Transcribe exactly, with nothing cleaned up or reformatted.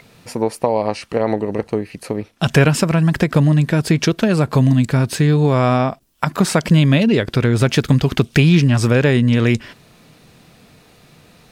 sa dostala až priamo k Robertovi Ficovi. A teraz sa vráťme k tej komunikácii. Čo to je za komunikáciu a ako sa k nej médiá, ktoré ju začiatkom tohto týždňa zverejnili,